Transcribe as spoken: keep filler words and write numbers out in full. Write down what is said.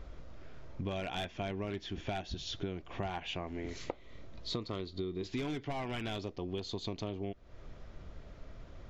But if I run it too fast, it's just gonna crash on me. Sometimes do this. The only problem right now is that the whistle sometimes won't.